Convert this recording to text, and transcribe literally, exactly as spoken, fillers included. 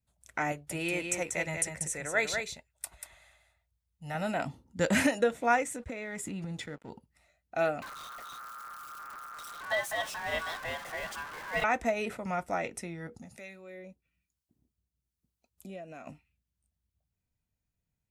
I did take that into consideration. No, no, no. The the flights to Paris even tripled. Um, I paid for my flight to Europe in February. Yeah, no.